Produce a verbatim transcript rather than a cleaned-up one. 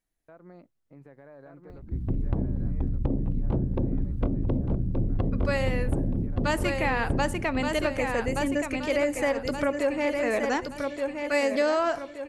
Pues básica, básicamente lo que estás diciendo es que quieres ser tu propio jefe, ¿verdad? Pues yo